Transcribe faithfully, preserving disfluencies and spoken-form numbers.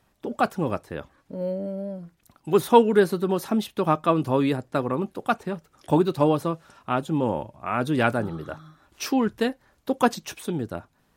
똑같은 것 같아요. 오. 뭐 서울에서도 뭐 삼십 도 가까운 더위 했다 그러면 똑같아요. 거기도 더워서 아주 뭐 아주 야단입니다. 아. 추울 때 똑같이 춥습니다.